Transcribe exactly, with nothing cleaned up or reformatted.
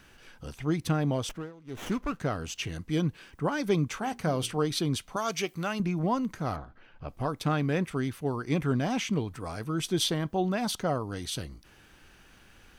A three-time Australia Supercars champion driving Trackhouse Racing's Project ninety-one car, a part-time entry for international drivers to sample NASCAR racing.